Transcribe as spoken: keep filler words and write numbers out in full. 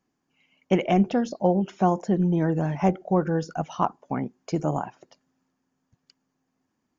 It enters Old Felton near the headquarters of Hotpoint to the left.